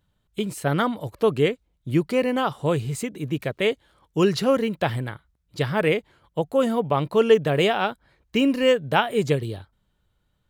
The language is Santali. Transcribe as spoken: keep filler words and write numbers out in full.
ᱤᱧ ᱥᱟᱱᱟᱢ ᱚᱠᱛᱚ ᱜᱮ ᱤᱭᱩᱠᱮ ᱨᱮᱱᱟᱜ ᱦᱚᱭᱦᱤᱸᱥᱤᱫ ᱤᱫᱤ ᱠᱟᱛᱮ ᱩᱞᱡᱷᱟᱹᱣ ᱨᱮᱧ ᱛᱟᱦᱮᱱᱟ, ᱡᱟᱦᱟᱸᱨᱮ ᱚᱠᱚᱭ ᱦᱚᱸ ᱵᱟᱝᱠᱚ ᱞᱟᱹᱭ ᱫᱟᱲᱮᱭᱟᱜᱼᱟ ᱛᱤᱱᱨᱮ ᱫᱟᱜ ᱮ ᱡᱟᱹᱲᱤᱭᱟ ᱾